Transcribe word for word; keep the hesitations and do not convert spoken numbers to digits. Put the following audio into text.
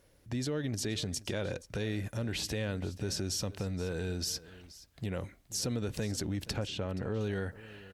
These organizations get it. They understand that this is something that is, you know, some of the things that we've touched on earlier